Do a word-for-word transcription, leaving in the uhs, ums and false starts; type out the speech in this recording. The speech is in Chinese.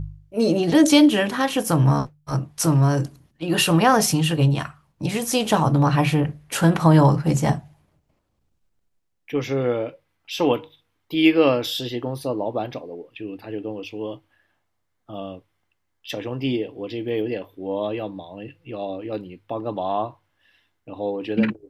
你你这兼职他是怎么呃怎么一个什么样的形式给你啊？你是自己找的吗？还是纯朋友推荐？就是是我第一个实习公司的老板找的我，就他就跟我说，呃，小兄弟，我这边有点活要忙，要要你帮个忙，然后我觉得你